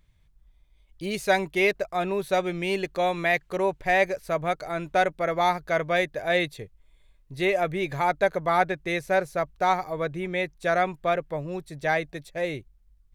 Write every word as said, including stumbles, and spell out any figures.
ई सङ्केत अणुसभ मिल कऽ मैक्रोफैग सभक अन्तर्प्रवाह करबैत अछि, जे अभिघातक बाद तेसर सप्ताह अवधिमे चरम पर पहुँच जाइत छै।